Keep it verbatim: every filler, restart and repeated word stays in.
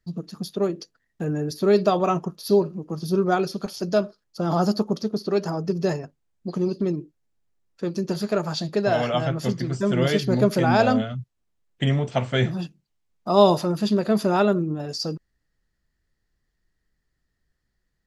كورتيكوسترويد، لان الاسترويد ده عباره عن كورتيزول، والكورتيزول بيعلي السكر في الدم، فلو هديته كورتيكوسترويد هوديه في داهيه، ممكن يموت مني. فهمت انت الفكره؟ فعشان كده هو لو احنا اخد مفيش مكان مفيش كورتيكوستيرويد مكان في ممكن العالم آه، ممكن يموت حرفيا. مفيش اه فمفيش مكان في العالم الصيدليه